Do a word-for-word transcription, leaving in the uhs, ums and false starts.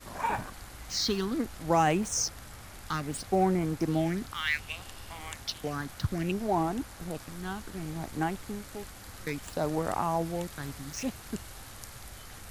Sheila Rice. I was born in Des Moines, Iowa on July twenty-first, heck, another in like nineteen fifty-three, so we're all war babies.